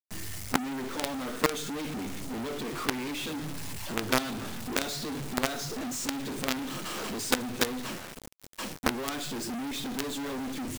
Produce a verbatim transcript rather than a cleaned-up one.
You may recall in our first week, we, we looked at creation, where God rested, blessed, and sanctified the seventh day. We watched as the nation of Israel went through